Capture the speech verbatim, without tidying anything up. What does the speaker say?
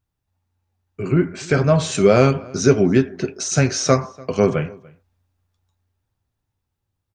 Rue Fernand Sueur, zéro huit, cinq cents Revin